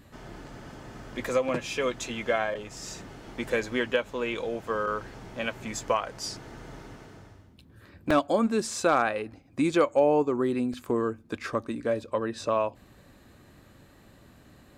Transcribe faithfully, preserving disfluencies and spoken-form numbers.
because I want to show it to you guys, because we are definitely over in a few spots. Now on this side, these are all the ratings for the truck that you guys already saw.